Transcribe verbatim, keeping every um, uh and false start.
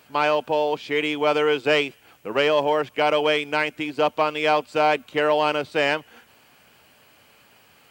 Mile pole, Shady Weather is eighth. The rail horse got away ninth. He's up on the outside, Carolina Sam.